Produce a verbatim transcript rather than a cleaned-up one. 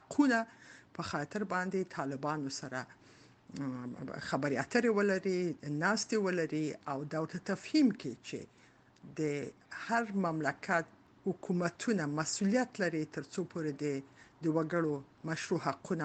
خونه په خاطر باندې طالبانو سره خبري اترې ولري، ناستې ولري او دا ورته تفهیم کې چې د هر مملکت حکومتونه مسؤلیت لري ترڅو پورې د وګړو مشروع حقونه